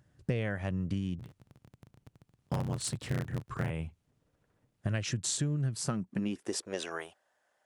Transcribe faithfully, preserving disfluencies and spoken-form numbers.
Bear had indeed almost secured her prey, and I should soon have sunk beneath this misery.